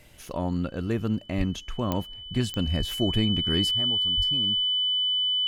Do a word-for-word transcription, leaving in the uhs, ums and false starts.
On eleven and twelve, Gisborne has fourteen degrees, Hamilton ten,